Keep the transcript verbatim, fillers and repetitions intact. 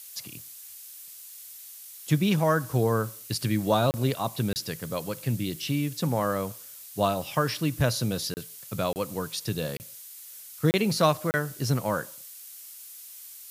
To be hardcore is to be wildly optimistic about what can be achieved tomorrow while harshly pessimistic about what works today. Creating software is an art.